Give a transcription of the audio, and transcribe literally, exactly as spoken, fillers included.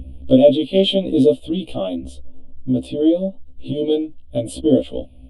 But education is of three kinds: material, human, and spiritual.